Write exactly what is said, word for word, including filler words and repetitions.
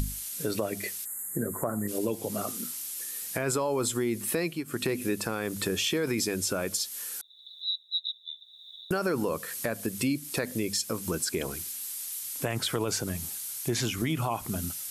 is like, you know, climbing a local mountain. As always, Reed, thank you for taking the time to share these insights. Another look at the deep techniques of blitzscaling. Thanks for listening. This is Reed Hoffman